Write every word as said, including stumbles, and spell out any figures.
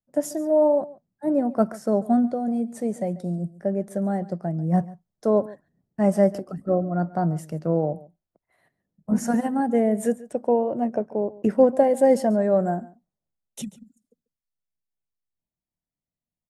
私も何を隠そう、本当につい最近いっかげつまえとかにやっと滞在許可証をもらったんですけど、もうそれまでずっとこう、なんかこう、違法滞在者のような